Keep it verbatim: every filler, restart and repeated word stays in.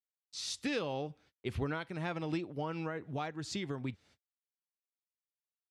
Still, if we're not going to have an elite one right, wide receiver, and we